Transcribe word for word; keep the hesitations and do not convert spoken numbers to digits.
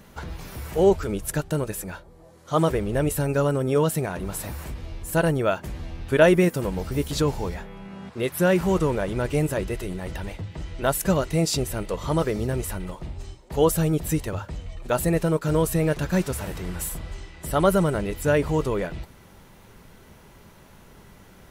多く見つかったのですが、浜辺美波さん側の匂わせがありません。さらにはプライベートの目撃情報や熱愛報道が今現在出ていないため、那須川天心さんと浜辺美波さんの交際についてはガセネタの可能性が高いとされています。さまざまな熱愛報道や